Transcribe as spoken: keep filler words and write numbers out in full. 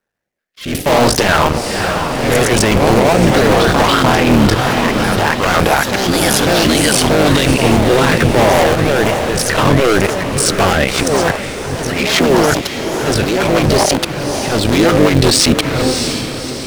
She falls down. There is a wanderer behind the background actor. He is, he is holding a black ball covered in spines. Pretty sure because we are going to seek because we are going to seek